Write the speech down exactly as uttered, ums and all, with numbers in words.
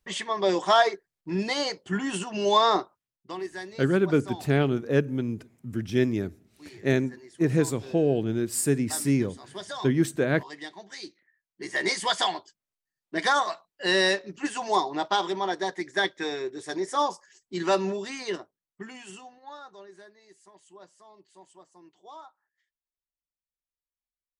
I read about the town of Edmond, Virginia, and it has a hole in its city seal. There used to act... Les années soixante. D'accord? Euh, plus ou moins. On n'a pas vraiment la date exacte de sa naissance. Il va mourir plus ou moins dans les années cent soixante, cent soixante-trois.